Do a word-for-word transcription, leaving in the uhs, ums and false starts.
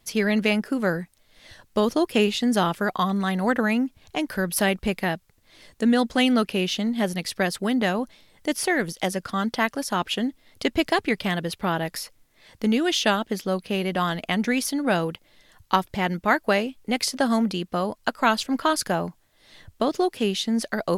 here in Vancouver. Both locations offer online ordering and curbside pickup. The Mill Plain location has an express window that serves as a contactless option to pick up your cannabis products. The newest shop is located on Andreessen Road, off Padden Parkway, next to the Home Depot, across from Costco. Both locations are open